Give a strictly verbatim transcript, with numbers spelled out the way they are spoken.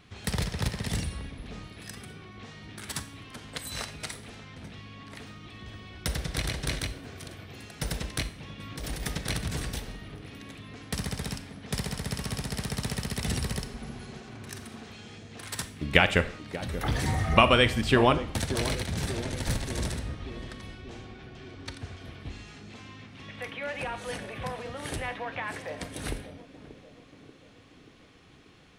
Gotcha. Gotcha. Bubba, thanks to the tier one. Secure the uplinks before we lose network access.